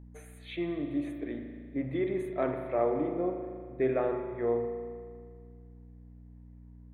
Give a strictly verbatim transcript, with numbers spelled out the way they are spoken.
ŝin distri, li diris al fraŭlino Delanjo.